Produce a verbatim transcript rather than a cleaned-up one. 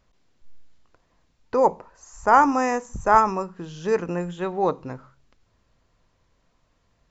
топ самое самых жирных животных